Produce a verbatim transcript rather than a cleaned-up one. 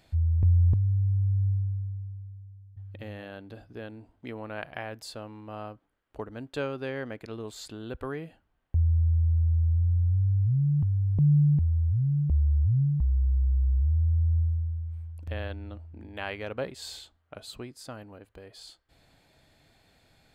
And then you want to add some uh, portamento there, make it a little slippery. And now you got a bass, a sweet sine wave bass.